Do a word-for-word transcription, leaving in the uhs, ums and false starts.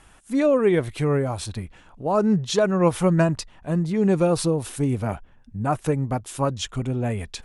fury of curiosity, one general ferment and universal fever. Nothing but fudge could allay it.